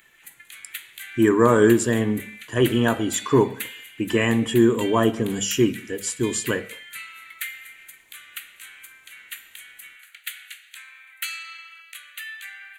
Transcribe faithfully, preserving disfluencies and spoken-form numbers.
He arose and, taking up his crook, began to awaken the sheep that still slept.